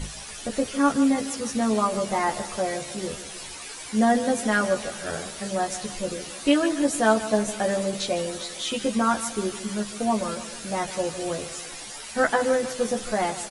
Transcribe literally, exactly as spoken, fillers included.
But the countenance was no longer that of Clara Hugh. None must now look at her, unless to pity. Feeling herself thus utterly changed, she could not speak in her former natural voice. Her utterance was oppressed,